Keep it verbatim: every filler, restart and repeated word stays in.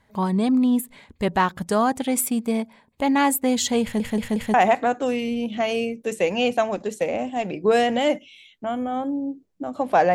غانم نیز به بغداد رسیده به نزد شیخ bài hát đó tôi hay tôi sẽ nghe xong rồi tôi sẽ hay bị quên ấy, nó nó nó không phải là